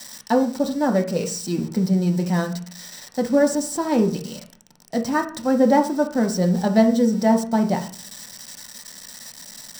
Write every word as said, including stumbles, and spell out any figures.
I will put another case to you, continued the Count, that where society, attacked by the death of a person, avenges death by death.